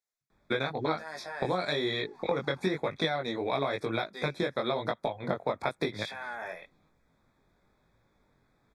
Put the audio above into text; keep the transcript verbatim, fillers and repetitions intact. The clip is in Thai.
เลยนะผมว่าใช่ใช่ผมว่าไอ้โค้กหรือเป๊ปซี่ขวดแก้วนี่โหอร่อยสุดละถ้าเทียบกับระหว่างกระป๋องกับขวดพลาสติกเนี่ยใช่